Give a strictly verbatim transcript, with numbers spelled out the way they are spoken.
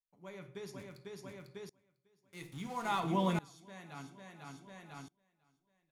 way of business, way of business, way of business. If you are not willing to spend on, spend on, spend on,